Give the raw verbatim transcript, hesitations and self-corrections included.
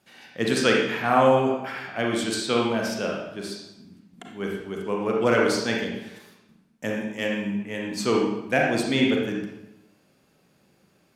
It's just like how I was just so messed up, just with with what, what I was thinking, and and and so that was me. But the